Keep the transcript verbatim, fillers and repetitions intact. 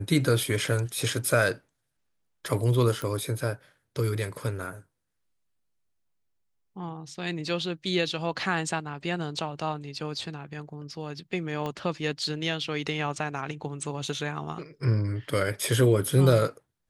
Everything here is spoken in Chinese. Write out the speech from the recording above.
地的学生，其实在找工作的时候，现在都有点困难。嗯，所以你就是毕业之后看一下哪边能找到，你就去哪边工作，就并没有特别执念说一定要在哪里工作，是这样吗？嗯，对，其实我真嗯的